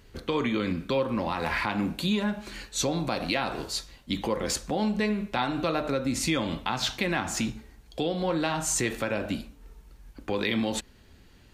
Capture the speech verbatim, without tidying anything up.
en torno a la Hanukkía son variados y corresponden tanto a la tradición ashkenazi como la sefaradí. Podemos